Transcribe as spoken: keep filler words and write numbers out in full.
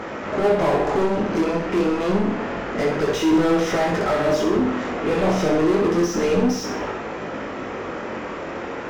Guo Baokun, Ding Pingming, and achiever Frank Arazu. You're not familiar with these names?